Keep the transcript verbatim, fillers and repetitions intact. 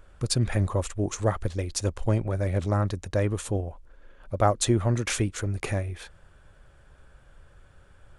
But and Pencroft walked rapidly to the point where they had landed the day before, about two hundred feet from the cave.